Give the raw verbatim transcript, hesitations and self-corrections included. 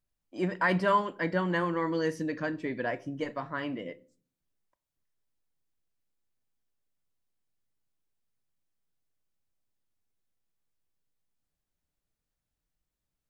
If, I don't I don't know normally listen to country, but I can get behind it.